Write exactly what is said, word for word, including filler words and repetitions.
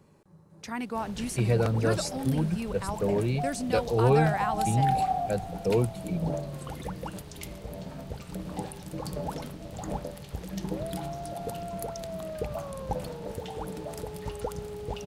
Trying to go out and do something. He had understood the, the story There's no that all beings had adultery.